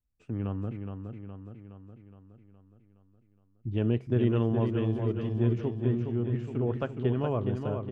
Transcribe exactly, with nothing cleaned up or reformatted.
Yunanlar, Yunanlar, Yunanlar, Yunanlar, Yunanlar, Yunanlar, Yunanlar, Yunanlar. Yemekleri inanılmaz benziyor. Dilleri çok benziyor. Bir sürü ortak kelime var mesela.